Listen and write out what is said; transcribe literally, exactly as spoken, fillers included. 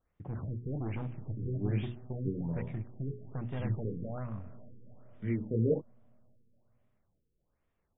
confrontés, des gens qui sont de gestion, faculté, intérêt collecteur.